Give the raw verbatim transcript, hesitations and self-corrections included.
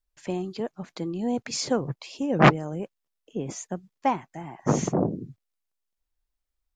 The cliffhanger of the new episode, he really is a badass.